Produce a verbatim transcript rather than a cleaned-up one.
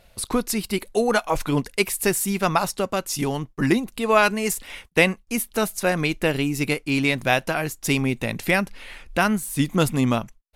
kurzsichtig oder aufgrund exzessiver Masturbation blind geworden ist, denn ist das zwei Meter riesige Alien weiter als zehn Meter entfernt, dann sieht man es nicht mehr.